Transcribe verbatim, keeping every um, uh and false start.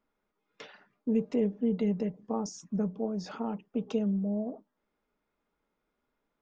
With every day that passed, the boy's heart became more